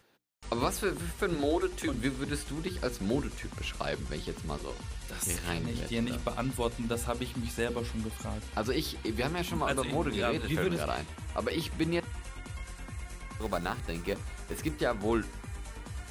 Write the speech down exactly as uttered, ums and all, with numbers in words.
Aber was für, für ein Modetyp, wie würdest du dich als Modetyp beschreiben, wenn ich jetzt mal so Das kann ich dir nicht beantworten, das habe ich mich selber schon gefragt. Also ich, wir haben ja schon mal also über Mode geredet, ja, fällt mir gerade ein. Aber ich bin jetzt darüber nachdenke, es gibt ja wohl